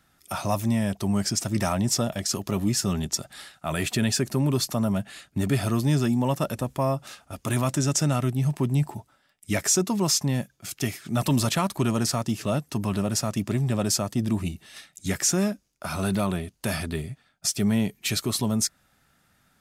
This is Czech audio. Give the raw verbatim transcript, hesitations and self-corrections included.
a hlavně tomu, jak se staví dálnice a jak se opravují silnice. Ale ještě než se k tomu dostaneme, mě by hrozně zajímala ta etapa privatizace národního podniku. Jak se to vlastně v těch, na tom začátku devadesátých let, to byl devadesátý první, devadesátý druhý, jak se hledali tehdy s těmi československými